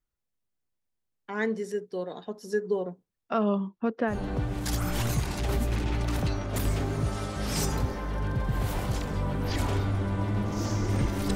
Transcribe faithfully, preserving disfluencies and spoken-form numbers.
عندي زيت ذرة، احط زيت ذرة. اه حط عليه.